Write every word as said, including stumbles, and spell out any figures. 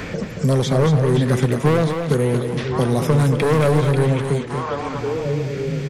No lo sabemos, porque tiene que hacerle pruebas, pero por la zona en que era, yo creemos que